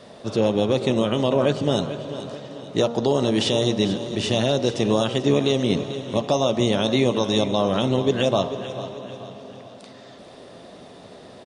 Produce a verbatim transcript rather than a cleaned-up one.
وأبا بكر وعمر وعثمان يقضون بشاهد بشهادة الواحد واليمين، وقضى به علي رضي الله عنه بالعراق.